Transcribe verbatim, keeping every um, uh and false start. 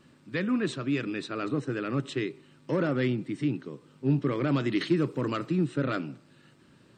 De lunes a viernes a las doce de la noche, hora veinticinco. Un programa dirigido por Martín Ferrand.